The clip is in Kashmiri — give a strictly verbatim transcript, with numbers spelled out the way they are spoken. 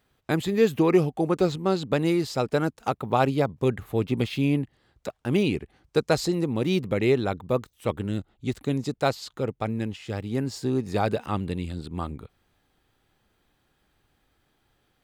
أمہِ سٕنٛدِس دورِ حکوٗمتَس منٛز بنٛیےٚ سلطنت اکھ واریاہ بٔڑ فوجی مشیٖن تہٕ أمیٖر، تہٕ تسٕنٛدۍ مُرید بڑییہِ لگ بگ ژۄگنہٕ، یِتھ کٔنۍ زِ تس کٔر پنٛنٮ۪ن شہرِین سۭتۍ زِیٛادٕ آمدنی ہٕنٛز منٛگ۔